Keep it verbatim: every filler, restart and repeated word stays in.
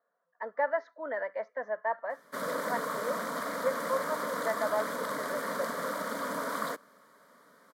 En cadascuna d'aquestes etapes es fan minuts i es forma fins a acabar el procés educatiu.